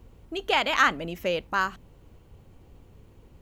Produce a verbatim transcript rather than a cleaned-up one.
นี่แกได้อ่านแมนิเฟสปะ